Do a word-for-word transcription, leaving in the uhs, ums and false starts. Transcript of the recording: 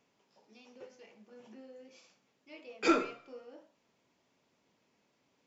then those like burgers you know they have wrapper